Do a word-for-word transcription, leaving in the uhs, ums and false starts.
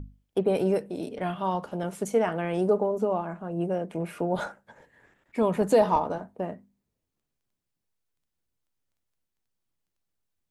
一边一个一，然后可能夫妻两个人一个工作，然后一个读书，这种是最好的。对。